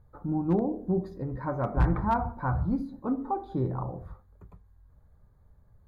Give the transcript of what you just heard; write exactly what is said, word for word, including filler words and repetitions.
Monod wuchs in Casablanca, Paris und Poitiers auf.